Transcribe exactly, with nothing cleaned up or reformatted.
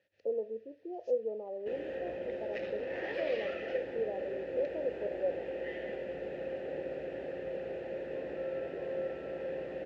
El edificio es de nave única y característico de la arquitectura religiosa de Corbera.